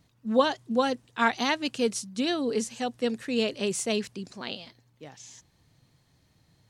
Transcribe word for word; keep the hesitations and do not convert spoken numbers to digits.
what what our advocates do is help them create a safety plan. Yes.